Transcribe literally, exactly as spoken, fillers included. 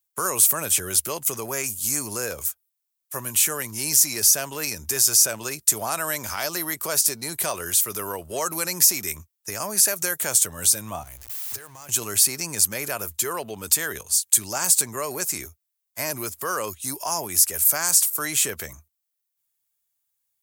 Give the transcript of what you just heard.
Burrow's furniture is built for the way you live. From ensuring easy assembly and disassembly to honoring highly requested new colors for their award-winning seating, they always have their customers in mind. Their modular seating is made out of durable materials to last and grow with you. And with Burrow, you always get fast, free shipping.